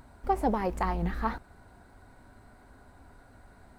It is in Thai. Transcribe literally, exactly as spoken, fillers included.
ก็สบายใจนะคะ